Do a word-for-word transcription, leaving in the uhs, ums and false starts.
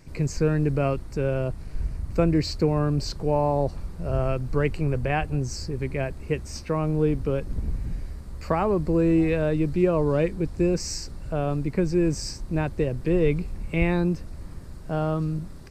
concerned about uh, thunderstorm, squall, uh, breaking the battens if it got hit strongly, but probably uh, you'd be all right with this um, because it is not that big, and um,